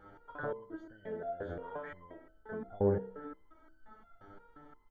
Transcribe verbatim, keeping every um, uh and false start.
I don't understand that as an optional component.